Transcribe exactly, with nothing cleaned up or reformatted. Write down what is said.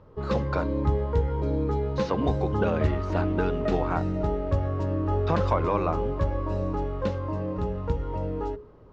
Không cần. Sống một cuộc đời giản đơn vô hạn, thoát khỏi lo lắng,